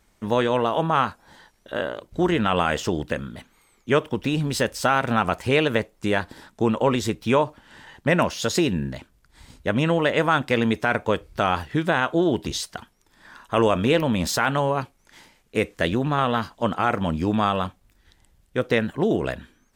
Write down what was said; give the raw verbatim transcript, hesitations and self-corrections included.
voi olla oma kurinalaisuutemme. Jotkut ihmiset saarnaavat helvettiä, kun olisit jo menossa sinne. Ja minulle evankeliumi tarkoittaa hyvää uutista. Haluan mieluummin sanoa, että Jumala on armon Jumala, joten luulen,